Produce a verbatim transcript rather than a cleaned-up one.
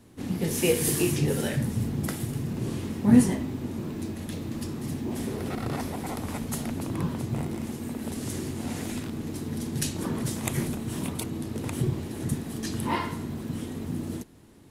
You can see it, it's easy over there. Where is it?